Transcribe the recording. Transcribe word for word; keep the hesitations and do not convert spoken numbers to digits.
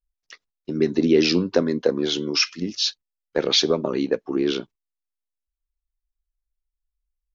Em vendria juntament amb els meus fills per la seva maleïda puresa.